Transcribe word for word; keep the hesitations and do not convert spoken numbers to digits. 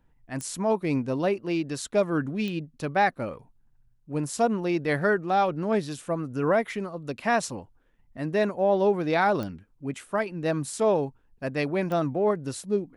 and smoking the lately discovered weed tobacco, when suddenly they heard loud noises from the direction of the castle, and then all over the island, which frightened them so that they went on board the sloop